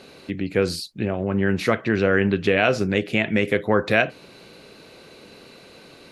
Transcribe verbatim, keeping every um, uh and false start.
because, you know, when your instructors are into jazz and they can't make a quartet,